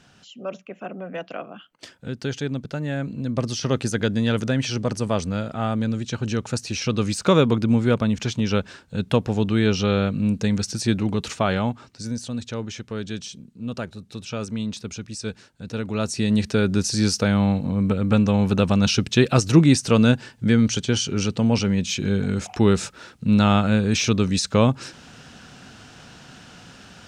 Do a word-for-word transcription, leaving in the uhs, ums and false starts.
morskie farmy wiatrowe. To jeszcze jedno pytanie, bardzo szerokie zagadnienie, ale wydaje mi się, że bardzo ważne, a mianowicie chodzi o kwestie środowiskowe, bo gdy mówiła pani wcześniej, że to powoduje, że te inwestycje długo trwają, to z jednej strony chciałoby się powiedzieć, no tak, to, to trzeba zmienić te przepisy, te regulacje, niech te decyzje zostają, b- będą wydawane szybciej, a z drugiej strony wiemy przecież, że to może mieć wpływ na środowisko.